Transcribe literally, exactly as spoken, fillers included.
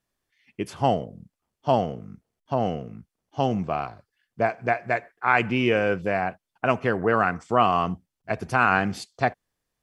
It's home, home, home, home vibe. That that that idea that I don't care where I'm from at the time, tech